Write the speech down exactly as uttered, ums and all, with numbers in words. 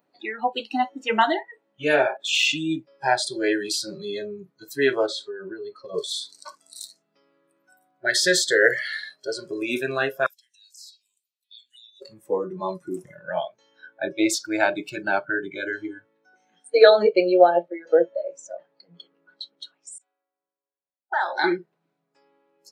You're hoping to connect with your mother? Yeah, she passed away recently, and the three of us were really close. My sister doesn't believe in life after death. I'm looking forward to Mom proving her wrong. I basically had to kidnap her to get her here. It's the only thing you wanted for your birthday, so it didn't give me much of a choice. Well, um,